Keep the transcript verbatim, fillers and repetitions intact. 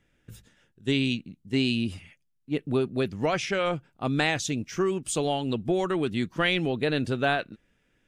The the with, with Russia amassing troops along the border with Ukraine, we'll get into that